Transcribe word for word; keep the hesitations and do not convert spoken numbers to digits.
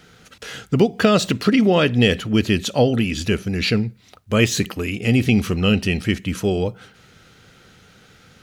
The book cast a pretty wide net with its oldies definition, basically anything from nineteen fifty-four